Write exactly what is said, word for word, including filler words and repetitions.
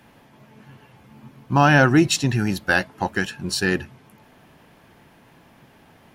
Meyer reached into his back pocket and said.